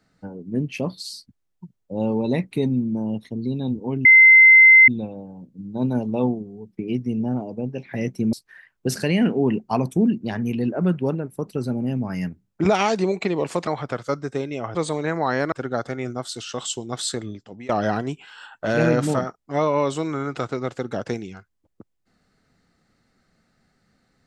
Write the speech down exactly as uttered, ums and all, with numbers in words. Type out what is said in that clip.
آه، من شخص. آه، ولكن آه، خلينا نقول ان انا لو في ايدي ان انا ابدل حياتي مثلا، بس خلينا نقول على طول يعني للابد ولا لفتره زمنيه معينه. لا عادي، ممكن يبقى الفترة وهترتد تاني أو فترة زمنية معينة ترجع تاني لنفس الشخص ونفس الطبيعة يعني. آه جامد ف موت. آه آه، أظن إن أنت هتقدر ترجع تاني يعني.